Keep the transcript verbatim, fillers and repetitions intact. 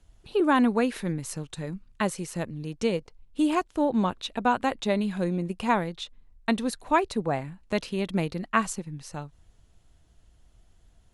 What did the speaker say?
He ran away from Mistletoe, as he certainly did. He had thought much about that journey home in the carriage, and was quite aware that he had made an ass of himself.